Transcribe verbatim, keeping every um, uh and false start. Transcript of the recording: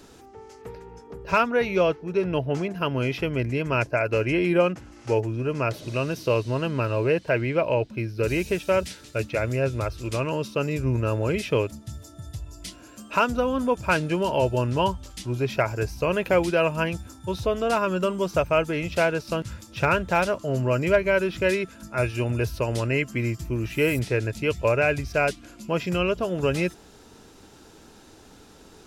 تمبر یادبود نهمین همایش ملی مرتع‌داری ایران با حضور مسئولان سازمان منابع طبیعی و آبخیزداری کشور و جمعی از مسئولان استانی رونمایی شد. همزمان با پنجم آبان ماه روز شهرستان کبودرآهنگ، استاندار همدان با سفر به این شهرستان چند طرح عمرانی و گردشگری از جمله سامانه بلیط فروشی اینترنتی غار علیسعد، ماشین‌آلات عمرانی